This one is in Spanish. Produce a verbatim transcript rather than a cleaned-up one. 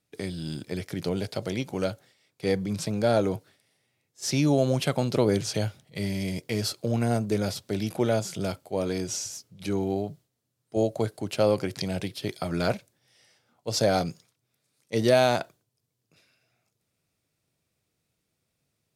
el, el escritor de esta película, que es Vincent Gallo. Sí hubo mucha controversia. Eh, es una de las películas las cuales yo poco he escuchado a Christina Ricci hablar. O sea, ella...